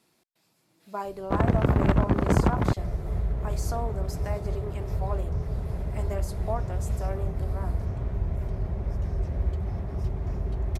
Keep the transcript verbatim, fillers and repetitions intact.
By the light of their own destruction, I saw them staggering and falling, and their supporters turning to run.